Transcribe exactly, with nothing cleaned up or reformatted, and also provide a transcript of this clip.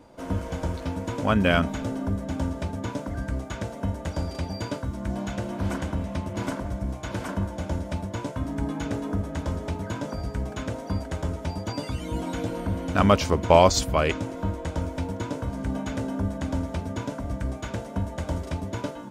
One down. Not much of a boss fight.